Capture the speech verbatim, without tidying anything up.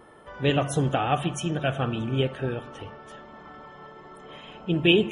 weil er zum David seiner Familie gehört hat. In Bethlehem